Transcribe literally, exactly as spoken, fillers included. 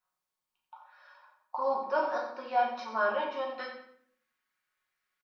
Клубдун ыктыярчылары жөнүндө